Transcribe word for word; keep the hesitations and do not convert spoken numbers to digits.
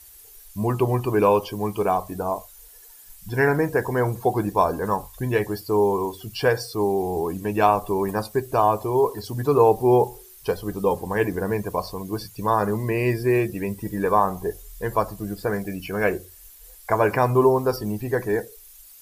molto molto veloce, molto rapida, generalmente è come un fuoco di paglia, no? Quindi hai questo successo immediato, inaspettato, e subito dopo, cioè subito dopo, magari veramente passano due settimane, un mese, diventi rilevante. E infatti tu giustamente dici, magari cavalcando l'onda significa che